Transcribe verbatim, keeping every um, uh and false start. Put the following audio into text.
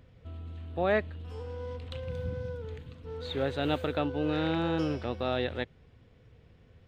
Poek. Suasana perkampungan kau kayak rek